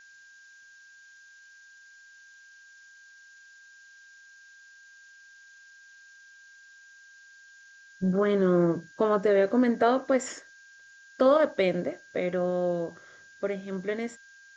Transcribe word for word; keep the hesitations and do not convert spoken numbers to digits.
Bueno, como te había comentado, pues todo depende, pero por ejemplo en